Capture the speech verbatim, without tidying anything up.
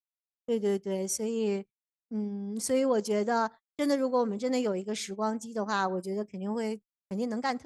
对对对，所以，嗯，所以我觉得，真的，如果我们真的有一个时光机的话，我觉得肯定会，肯定能干特